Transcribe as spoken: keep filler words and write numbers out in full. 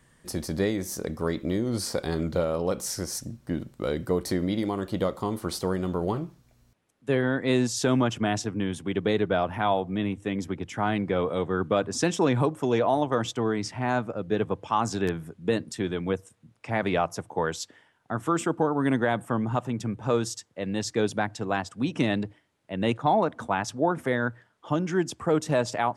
To today's great news, and uh, let's just go to media monarchy dot com for story number one. There is so much massive news. We debate about how many things we could try and go over, but essentially, hopefully, all of our stories have a bit of a positive bent to them, with caveats, of course. Our first report we're going to grab from Huffington Post, and this goes back to last weekend, and they call it class warfare. Hundreds protest out